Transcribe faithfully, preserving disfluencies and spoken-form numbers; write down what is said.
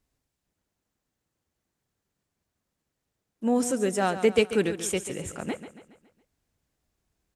もうすぐじゃあ出てくる季節ですかね。